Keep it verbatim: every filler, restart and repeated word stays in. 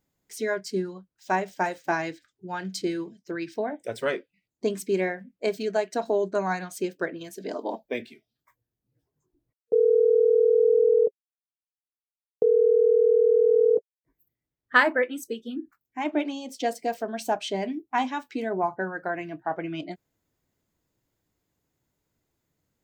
zero two, five five five, one two three four. That's right. Thanks, Peter. If you'd like to hold the line, I'll see if Brittany is available. Thank you. Hi, Brittany speaking. Hi, Brittany. It's Jessica from reception. I have Peter Walker regarding a property maintenance.